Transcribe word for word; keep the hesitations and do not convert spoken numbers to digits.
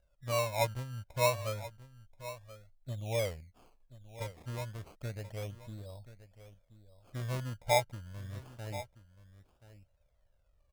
No, I didn't tell her in words, but she understood a great deal. She heard me talking in her sleep.